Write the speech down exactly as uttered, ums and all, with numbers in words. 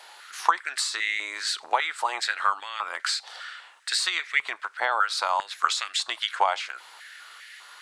frequencies, wavelengths, and harmonics to see if we can prepare ourselves for some sneaky question.